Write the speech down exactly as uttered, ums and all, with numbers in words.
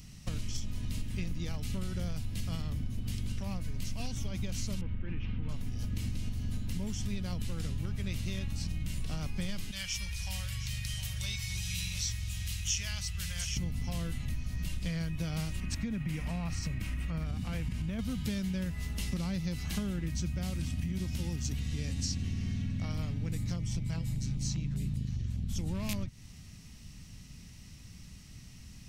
parks in the Alberta um, province. Also, I guess some of British Columbia. Mostly in Alberta. We're going to hit uh, Banff National Park, Lake Louise, Jasper National Park, and uh, it's going to be awesome. Uh, I've never been there, but I have heard it's about as beautiful as it gets uh, when it comes to mountains and scenery. So we're all